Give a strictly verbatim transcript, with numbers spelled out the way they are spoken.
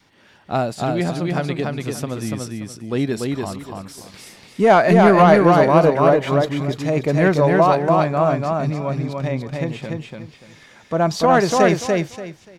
Uh, so do we have uh, so some, we time, have some to time to get into some of these, some of these latest, latest conflicts? conflicts? Yeah, and yeah, you're right. There's right. a lot there's of directions, directions we could take, and there's, and there's a lot going on to anyone who's paying attention. But I'm sorry to say,